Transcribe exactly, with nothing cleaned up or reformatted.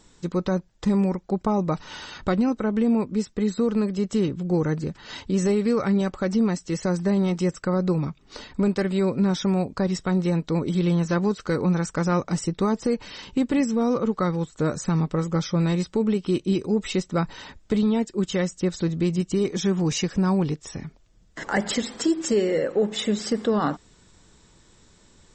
Депутат Тимур Купалба поднял проблему беспризорных детей в городе и заявил о необходимости создания детского дома. В интервью нашему корреспонденту Елене Заводской он рассказал о ситуации и призвал руководство самопровозглашенной республики и общества принять участие в судьбе детей, живущих на улице. Очертите общую ситуацию.